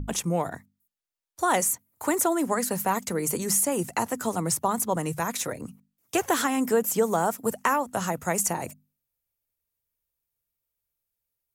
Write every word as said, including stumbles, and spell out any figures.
much more. Plus, Quince only works with factories that use safe, ethical, and responsible manufacturing. Get the high-end goods you'll love without the high price tag.